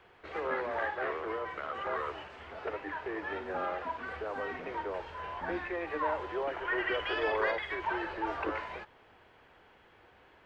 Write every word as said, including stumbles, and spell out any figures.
So, uh, Master West, Master West, going to be staging uh, down by the Kingdom. Any change in that? Would you like to move up to the O R L two three two, for instance?